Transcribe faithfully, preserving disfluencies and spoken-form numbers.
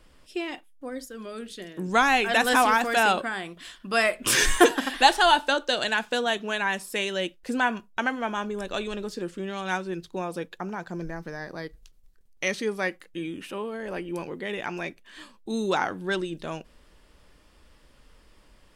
can't force emotion. Right. That's how I felt. Crying. But that's how I felt though. And I feel like when I say like, cause my, I remember my mom being like, oh, you want to go to the funeral? And I was in school. I was like, I'm not coming down for that. Like, and she was like, are you sure? Like, you won't regret it? I'm like, ooh, I really don't.